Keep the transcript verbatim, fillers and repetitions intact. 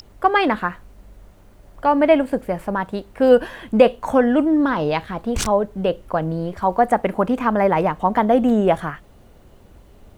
ก็ไม่นะคะก็ไม่ได้รู้สึกเสียสมาธิคือเด็กคนรุ่นใหม่อะค่ะที่เขาเด็กกว่านี้เขาก็จะเป็นคนที่ทำอะไรหลายอย่างพร้อมกันได้ดีอะค่ะ